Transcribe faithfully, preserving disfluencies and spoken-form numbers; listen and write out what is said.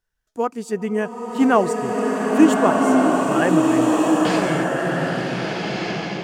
sportliche Dinge hinausgeht. Viel Spaß beim Rennen.